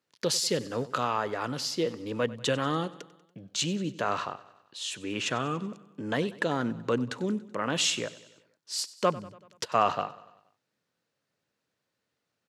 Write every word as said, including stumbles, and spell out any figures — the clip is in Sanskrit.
तस्य नौकायानस्य निमज्जनात् जीविताः स्वेषां नैकान् बन्धून् प्रणश्य स्तब्धाः।